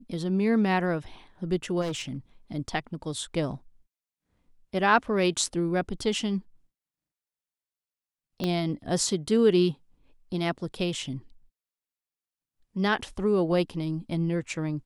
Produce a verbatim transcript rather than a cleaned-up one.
is a mere matter of habituation and technical skill. It operates through repetition and assiduity in application, not through awakening and nurturing